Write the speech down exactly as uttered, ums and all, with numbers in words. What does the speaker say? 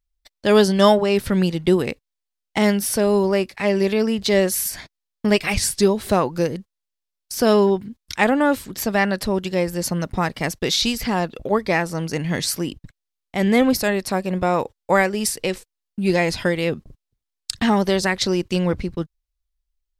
There was no way for me to do it. And so, like, I literally just, like, I still felt good. So, I don't know if Savannah told you guys this on the podcast, but she's had orgasms in her sleep. And then we started talking about, or at least if you guys heard it, how there's actually a thing where people